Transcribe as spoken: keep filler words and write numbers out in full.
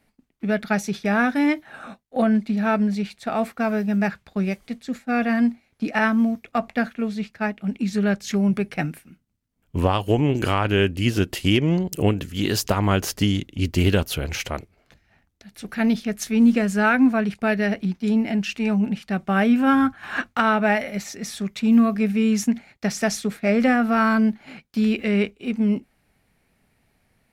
über dreißig Jahre und die haben sich zur Aufgabe gemacht, Projekte zu fördern, die Armut, Obdachlosigkeit und Isolation bekämpfen. Warum gerade diese Themen und wie ist damals die Idee dazu entstanden? Dazu kann ich jetzt weniger sagen, weil ich bei der Ideenentstehung nicht dabei war. Aber es ist so Tenor gewesen, dass das so Felder waren, die äh, eben